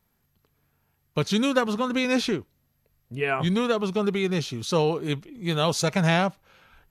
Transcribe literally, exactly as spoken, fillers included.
But you knew that was going to be an issue. Yeah. You knew that was going to be an issue. So, if you know, second half,